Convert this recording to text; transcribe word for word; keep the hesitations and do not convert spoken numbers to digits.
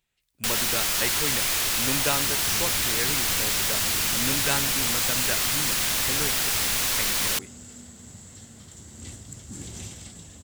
ꯃꯗꯨꯗ ꯑꯩꯈꯣꯏꯅ ꯅꯨꯡꯗꯥꯡꯗ ꯁ꯭ꯄꯣꯔꯠ ꯀ꯭ꯂꯤꯌꯔꯤꯡ ꯇꯧꯕꯗ ꯅꯨꯡꯗꯥꯡꯒꯤ ꯃꯇꯝꯗ ꯃꯤꯅ ꯍꯦꯜꯂꯣꯏ ꯆꯠꯂꯤ ꯍꯥꯏꯅ ꯍꯥꯏꯅꯋꯤ꯫